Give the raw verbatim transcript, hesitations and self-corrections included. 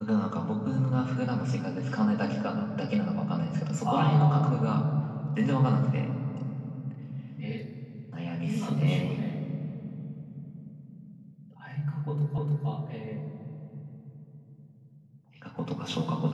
だからなんか僕が普段の生活で使わないだけかだけなのかわかんないんですけど、そこら辺の感覚が全然わかんなくて、え、悩みっすどうなんでしょうね。ね。大過去とかとか、え過去とか小過去と